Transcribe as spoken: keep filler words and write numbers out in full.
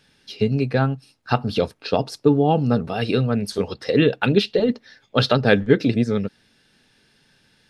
hingegangen, habe mich auf Jobs beworben, dann war ich irgendwann in so 'n Hotel angestellt und stand halt wirklich wie so 'n